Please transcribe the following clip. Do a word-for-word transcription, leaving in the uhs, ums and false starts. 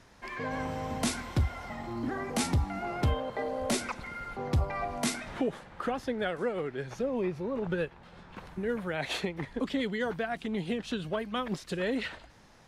Whew, crossing that road is always a little bit nerve-wracking. Okay, we are back in New Hampshire's White Mountains today.